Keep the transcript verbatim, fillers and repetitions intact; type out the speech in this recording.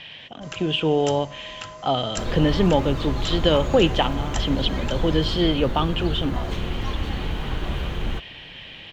譬如说，呃，可能是某个组织的会长啊，什么什么的，或者是有帮助什么